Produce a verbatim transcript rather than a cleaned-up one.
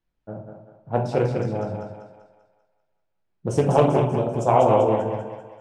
محدش ركز معاها. بس انت حاول تصعبها أوي يعني.